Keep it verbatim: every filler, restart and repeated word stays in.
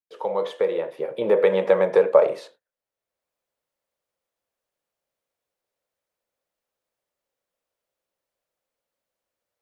como experiencia, independientemente del país.